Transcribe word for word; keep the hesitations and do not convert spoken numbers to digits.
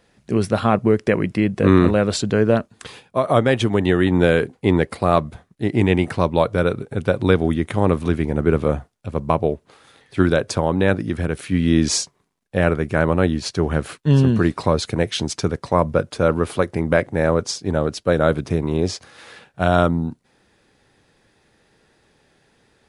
it was the hard work that we did that mm. allowed us to do that. I, I imagine when you're in the in the club, in any club like that, at, at that level, you're kind of living in a bit of a of a bubble through that time. Now that you've had a few years out of the game, I know you still have mm. some pretty close connections to the club, but uh, reflecting back now, it's you know it's been over ten years. Um,